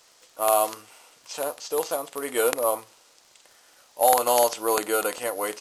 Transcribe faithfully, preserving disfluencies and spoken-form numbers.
Um, still sounds pretty good. Um, all in all, it's really good. I can't wait